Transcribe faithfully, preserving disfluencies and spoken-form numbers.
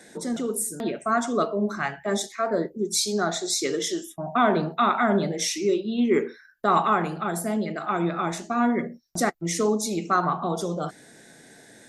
证就此也发出了公函，但是它的日期呢是写的是从二零二二年的十月一日到二零二三年的二月二十八日暂停收寄发往澳洲的。